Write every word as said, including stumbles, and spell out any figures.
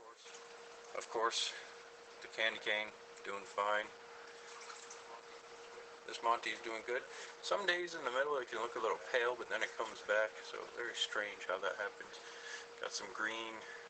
Of course, the candy cane doing fine. This Monty's doing good. Some days in the middle it can look a little pale, but then it comes back, so very strange how that happens. Got some green